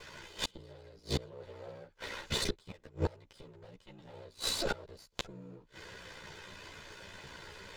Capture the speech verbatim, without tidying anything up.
She has yellow hair. She's looking at the mannequin. The mannequin has uh, there's two